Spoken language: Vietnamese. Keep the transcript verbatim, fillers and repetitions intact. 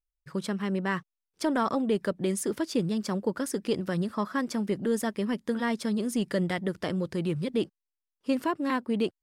không trăm hai mươi ba. Trong đó ông đề cập đến sự phát triển nhanh chóng của các sự kiện và những khó khăn trong việc đưa ra kế hoạch tương lai cho những gì cần đạt được tại một thời điểm nhất định. Hiến pháp Nga quy định,